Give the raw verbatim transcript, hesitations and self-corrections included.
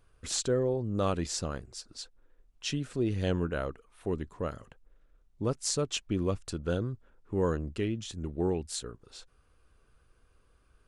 Sterile, knotty sciences, chiefly hammered out for the crowd. Let such be left to them who are engaged in the world service.